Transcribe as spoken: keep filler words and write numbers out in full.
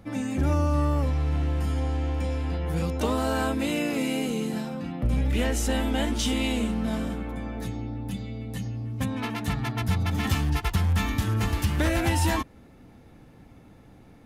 Miro, veo toda mi vida, mi piel se me enchina. Baby, siempre